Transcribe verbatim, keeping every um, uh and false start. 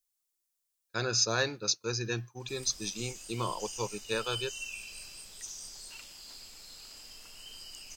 Kann es sein, dass Präsident Putins Regime immer autoritärer wird?